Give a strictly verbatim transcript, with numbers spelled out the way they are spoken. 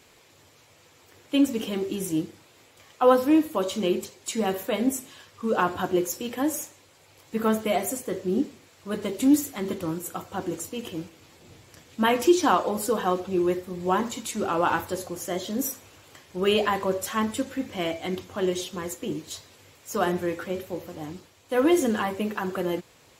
things became easy. I was very fortunate to have friends who are public speakers because they assisted me with the do's and the don'ts of public speaking. My teacher also helped me with one to two hour after school sessions where I got time to prepare and polish my speech. So I'm very grateful for them. The reason I think I'm gonna